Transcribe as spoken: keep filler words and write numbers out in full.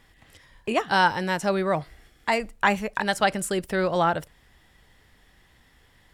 Yeah. Uh, and that's how we roll. I, I th- And that's why I can sleep through a lot of